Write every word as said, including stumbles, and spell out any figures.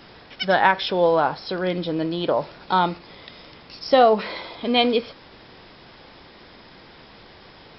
the actual uh, syringe and the needle. Um, so, and then if